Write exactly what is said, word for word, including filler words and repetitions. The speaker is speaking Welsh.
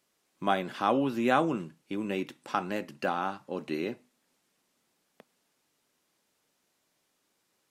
Mae'n hawdd iawn i wneud paned da o de.